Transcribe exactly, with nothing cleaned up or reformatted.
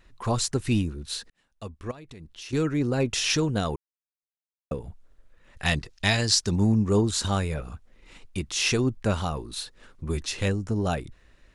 Across the fields, a bright and cheery light shone out, and as the moon rose higher, it showed the house which held the light.